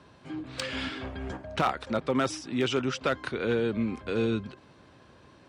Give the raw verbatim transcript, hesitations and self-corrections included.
Tak, natomiast jeżeli już tak... Yy, yy,